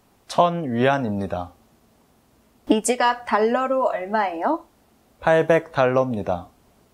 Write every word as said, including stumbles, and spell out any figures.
천 위안입니다. 이 지갑 달러로 얼마예요? 팔백 달러입니다.